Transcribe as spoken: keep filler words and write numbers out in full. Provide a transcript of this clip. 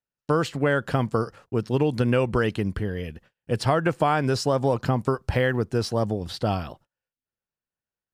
First wear comfort with little to no break-in period. It's hard to find this level of comfort paired with this level of style.